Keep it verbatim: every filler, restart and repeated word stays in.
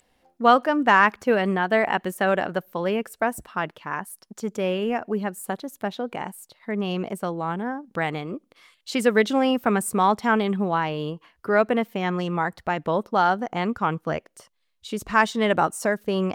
Welcome back to another episode of the Fully Expressed podcast. Today, we have such a special guest. Her name is Alana Brennan. She's originally from a small town in Hawaii, grew up in a family marked by both love and conflict. She's passionate about surfing